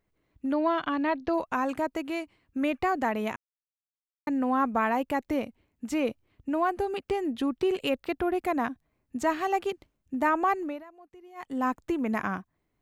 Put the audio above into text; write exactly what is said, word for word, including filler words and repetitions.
ᱱᱚᱶᱟ ᱟᱱᱟᱴ ᱫᱚ ᱟᱞᱜᱟ ᱛᱮᱜᱮ ᱢᱮᱴᱟᱣ ᱫᱟᱲᱮᱭᱟᱜᱼᱟ ᱟᱨ ᱱᱚᱶᱟ ᱵᱟᱰᱟᱭ ᱠᱟᱛᱮ ᱡᱮ ᱱᱚᱶᱟ ᱫᱚ ᱢᱤᱫᱴᱟᱝ ᱡᱩᱴᱤᱞ ᱮᱴᱠᱮᱴᱚᱬᱮ ᱠᱟᱱᱟ ᱡᱟᱦᱟᱸ ᱞᱟᱹᱜᱤᱫ ᱫᱟᱢᱟᱱ ᱢᱮᱨᱟᱢᱚᱛᱤ ᱨᱮᱭᱟᱜ ᱞᱟᱹᱠᱛᱤ ᱢᱮᱱᱟᱜᱼᱟ ᱾